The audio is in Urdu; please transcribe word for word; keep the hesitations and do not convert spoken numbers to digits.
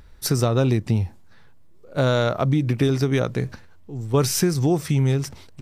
سے زیادہ لیتی ہیں, ابھی ڈیٹیل سے بھی آتے ہیں, ورسز وہ فیمیلز